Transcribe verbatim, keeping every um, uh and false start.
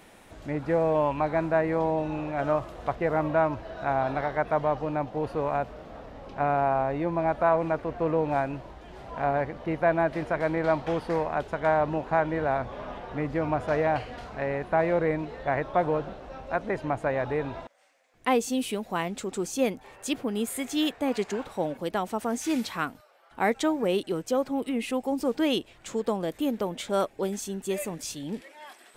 Medyo maganda yung ano, pakiramdam, uh, nakakataba po ng puso at uh, yung mga taong natutulungan, uh, kita natin sa kanilang puso at sa mukha nila, medyo masaya. Eh, tayo rin, kahit pagod, at least masaya din. 爱心循环处处线，吉普尼司机带着竹筒回到发放现场，而周围有交通运输工作队出动了电动车，温馨接送情。